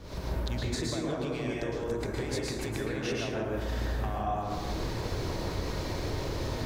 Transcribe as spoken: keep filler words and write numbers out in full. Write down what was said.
You can see by looking at the, the basic configuration of it, uh,